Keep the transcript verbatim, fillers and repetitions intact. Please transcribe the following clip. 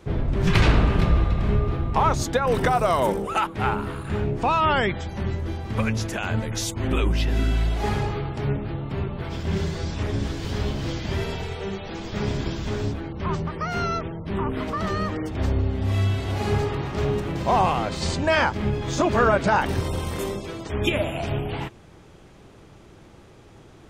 Ostelgado! Fight! Punch time explosion. Aw, oh, snap! Super attack! Yeah!